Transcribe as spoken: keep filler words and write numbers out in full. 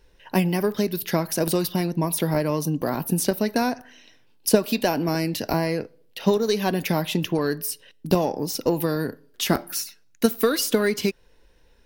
I never played with trucks. I was always playing with Monster High dolls and Bratz and stuff like that. So keep that in mind. I totally had an attraction towards dolls over trucks. The first story takes